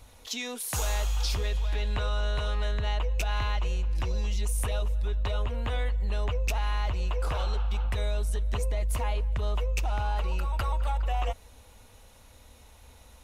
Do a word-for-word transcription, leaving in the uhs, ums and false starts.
You sweat dripping all on that body. Lose yourself but don't hurt nobody. Call up your girls if it's that type of party.